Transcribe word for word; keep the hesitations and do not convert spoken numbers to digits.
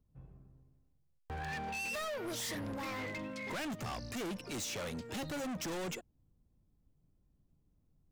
You're wishing well. Grandpa Pig is showing Peppa and George